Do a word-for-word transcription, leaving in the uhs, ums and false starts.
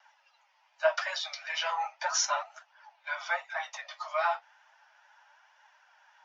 D'après une légende persane, le vin a été découvert